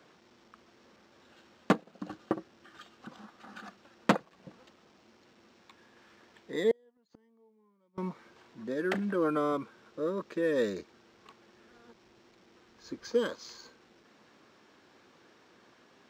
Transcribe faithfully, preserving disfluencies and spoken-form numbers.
Every single one of them better than doorknob. Okay. Success.